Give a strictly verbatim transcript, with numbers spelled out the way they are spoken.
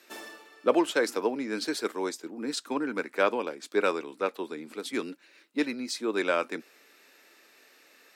La bolsa estadounidense cerró este lunes con el mercado a la espera de los datos de inflación y el inicio de la temporada.